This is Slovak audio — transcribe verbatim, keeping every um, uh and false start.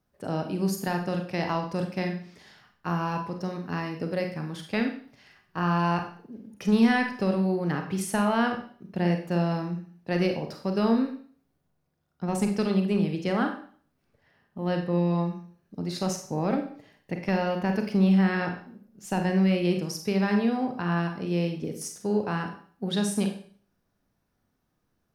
ilustrátorke, autorke a potom aj dobrej kamoške. A kniha, ktorú napísala pred, pred jej odchodom, vlastne ktorú nikdy nevidela, lebo odišla skôr, tak táto kniha sa venuje jej dospievaniu a jej detstvu a úžasne